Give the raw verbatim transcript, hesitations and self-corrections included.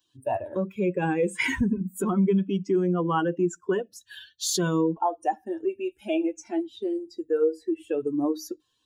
better. Okay, guys. So I'm going to be doing a lot of these clips. So I'll definitely be paying attention to those who show the most support.